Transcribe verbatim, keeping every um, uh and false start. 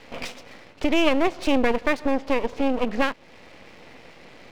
Today in this chamber, the First Minister is seeing exact